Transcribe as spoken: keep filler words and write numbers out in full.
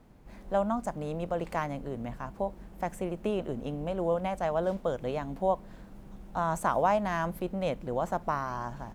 แล้วนอกจากนี้มีบริการอย่างอื่นไหมคะพวก facility อื่นๆอิงไม่รู้แน่ใจว่าเริ่มเปิดหรือยังพวกสระว่ายน้ำฟิตเนสหรือว่าสปาค่ะ